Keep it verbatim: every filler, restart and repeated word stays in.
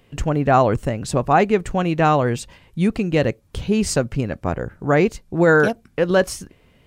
twenty dollar thing. So if I give twenty dollars, you can get a case of peanut butter, right? Where yep. it lets